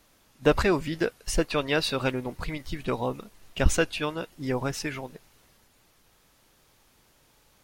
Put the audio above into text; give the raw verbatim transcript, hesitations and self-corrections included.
D'après Ovide, Saturnia serait le nom primitif de Rome, car Saturne y aurait séjourné.